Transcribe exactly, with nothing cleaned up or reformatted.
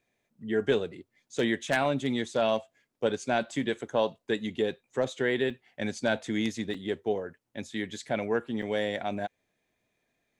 your ability. So you're challenging yourself, but it's not too difficult that you get frustrated, and it's not too easy that you get bored. And so you're just kind of working your way on that